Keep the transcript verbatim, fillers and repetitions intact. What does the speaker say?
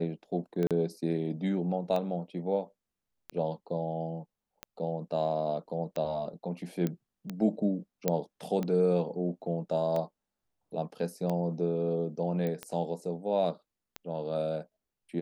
Et je trouve que c'est dur mentalement, tu vois. Genre quand, quand t'as, quand t'as, quand tu fais beaucoup, genre trop d'heures ou quand t'as l'impression de donner sans recevoir, genre euh, tu